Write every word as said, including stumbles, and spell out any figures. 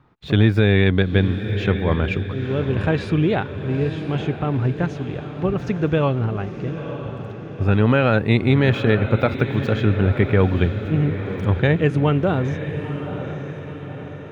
שלי זה בין שבוע מהשוק. ולך יש סוליה, ויש מה שפעם הייתה סוליה. בוא נפסיק לדבר על הנעליים, כן? אז אני אומר, אם יש, פתחת קבוצה של מלקקי אוגרים, אוקיי? As one does.